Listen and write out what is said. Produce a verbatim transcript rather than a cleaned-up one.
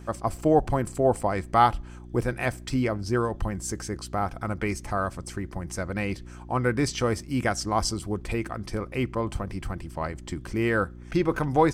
a four point four five bat with an F T of zero point six six bat and a base tariff of three point seven eight. Under this choice, E GAT's losses would take until April twenty twenty-five to clear. People can voice